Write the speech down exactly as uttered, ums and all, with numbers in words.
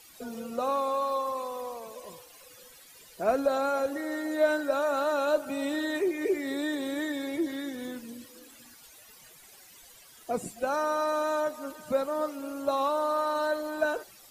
الله ألا لي لابين أستغفر الله